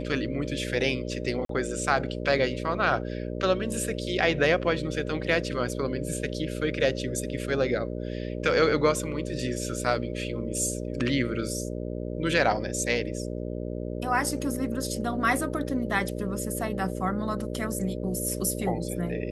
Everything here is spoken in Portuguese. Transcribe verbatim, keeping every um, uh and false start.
ali muito diferente, tem uma coisa, sabe, que pega a gente e fala, ah, pelo menos isso aqui, a ideia pode não ser tão criativa, mas pelo menos isso aqui foi criativo, isso aqui foi legal. Então eu, eu gosto muito disso, sabe, em filmes, livros, no geral, né, séries. Eu acho que os livros te dão mais oportunidade pra você sair da fórmula do que os, li- os, os filmes, né?